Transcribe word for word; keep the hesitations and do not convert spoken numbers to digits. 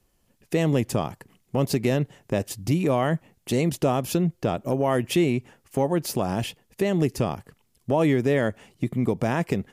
Family Talk. Once again, that's drjamesdobson.org forward slash family talk. While you're there, you can go back and